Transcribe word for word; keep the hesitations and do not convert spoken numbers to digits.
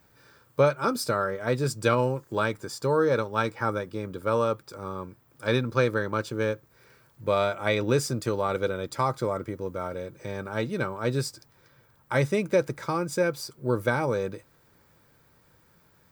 But I'm sorry, I just don't like the story. I don't like how that game developed. Um, I didn't play very much of it, but I listened to a lot of it and I talked to a lot of people about it. And I, you know, I just, I think that the concepts were valid